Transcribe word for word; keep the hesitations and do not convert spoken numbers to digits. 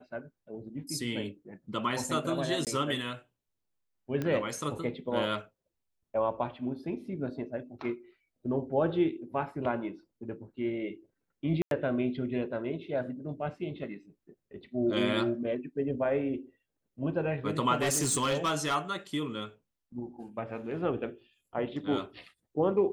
sabe? Eu uso difícil pra Sim. isso, né? Ainda mais Consegue tratando de trabalhar bem, exame, sabe? né? Pois Ainda é, mais porque, tratando. tipo, é uma, É, é uma parte muito sensível, assim, sabe? Porque tu não pode vacilar nisso, entendeu? Porque indiretamente ou diretamente é a vida de um paciente ali. Sabe? É tipo, o, é. o médico, ele vai, muitas das Vai vezes, tomar tomar decisões decisão baseado naquilo, né? do, baseado no exame, sabe? Aí, tipo, É. quando